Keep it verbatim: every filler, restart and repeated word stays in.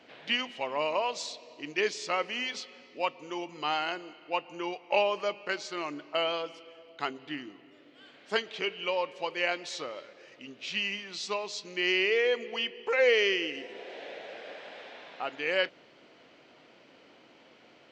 do for us in this service what no man, what no other person on earth can do. Thank you, Lord, for the answer. In Jesus' name we pray. And the